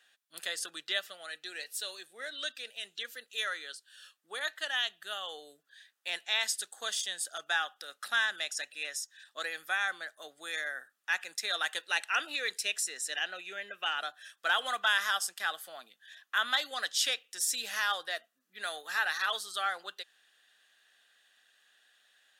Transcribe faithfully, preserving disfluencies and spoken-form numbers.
Okay, so we definitely want to do that. So if we're looking in different areas, where could I go and ask the questions about the climax, I guess, or the environment of where I can tell, like, if, like I'm here in Texas and I know you're in Nevada, but I want to buy a house in California. I might want to check to see how that, you know, how the houses are and what they